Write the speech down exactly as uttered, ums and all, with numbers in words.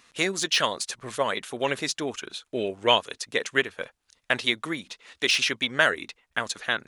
Here was a chance to provide for one of his daughters, or rather to get rid of her, and he agreed that she should be married out of hand.